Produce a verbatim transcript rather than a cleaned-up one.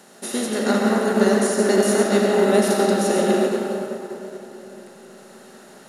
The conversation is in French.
Fils de Armand de Metz, médecin et bourgmestre d'Auxerre.